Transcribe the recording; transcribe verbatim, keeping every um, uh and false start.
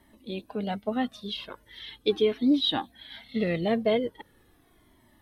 et collaboratif et dirige le label